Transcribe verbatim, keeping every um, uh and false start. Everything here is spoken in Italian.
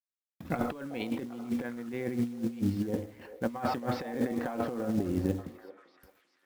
Attualmente milita nell'Eredivisie, la massima serie del calcio olandese.